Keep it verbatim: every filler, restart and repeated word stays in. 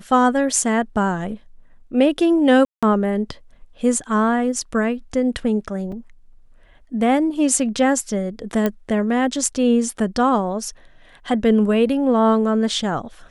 Father sat by, making no comment, his eyes bright and twinkling. Then he suggested that Their Majesties the dolls had been waiting long on the shelf.